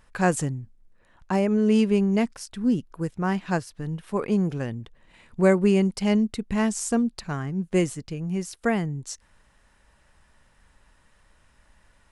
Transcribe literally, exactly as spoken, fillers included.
Cousin, I am leaving next week with my husband for England, where we intend to pass some time visiting his friends.